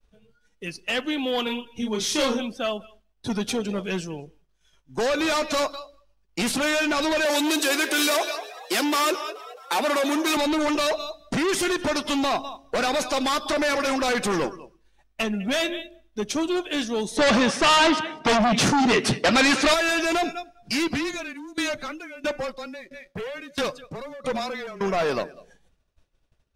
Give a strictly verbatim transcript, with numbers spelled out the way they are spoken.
is every morning he would show himself to the children of Israel. Goliath Israel അതുവരെ ഒന്നും ചെയ്തിട്ടില്ല. എന്നാൽ അവരുടെ മുൻപിൽ വന്നുകൊണ്ട് ഭീഷണിപ്പെടുത്തുന്ന ഒരവസ്ഥ മാത്രമേ അവിടെ ഉണ്ടായിട്ടുള്ളൂ. And when the children of Israel saw his size, they retreated. എന്നാൽ ഇസ്രായേൽ ജനം ഈ ഭീകര രൂപിയെ കണ്ടു കഴിഞ്ഞപ്പോൾ തന്നെ പേടിച്ച് പുറകോട്ട് മാറുകയാണ് ഉണ്ടായത്.